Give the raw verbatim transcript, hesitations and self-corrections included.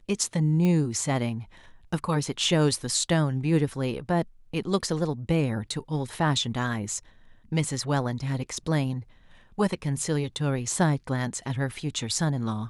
It's the new setting. Of course, it shows the stone beautifully, but it looks a little bare to old-fashioned eyes, Missus Welland had explained, with a conciliatory side glance at her future son-in-law.